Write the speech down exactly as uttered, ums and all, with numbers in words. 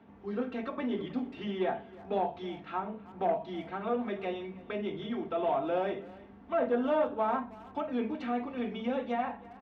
อุ้ยแล้วแกก็เป็นอย่างนี้ทุกทีอ่ะบอกกี่ครั้งบอกกี่ครั้งแล้วทำไมแกยังเป็นอย่างนี้อยู่ตลอดเลยเมื่อไหร่จะเลิกวะคนอื่นผู้ชายคนอื่นมีเยอะแยะ